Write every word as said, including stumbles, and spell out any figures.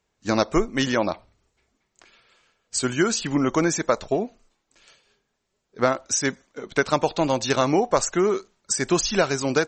Il y en a peu, mais il y en a. Ce lieu, si vous ne le connaissez pas trop, eh ben, c'est peut-être important d'en dire un mot parce que c'est aussi la raison d'être